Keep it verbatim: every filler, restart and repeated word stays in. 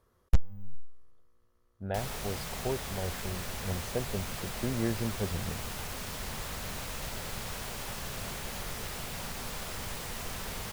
Mack was court-martialed and sentenced to two years' imprisonment.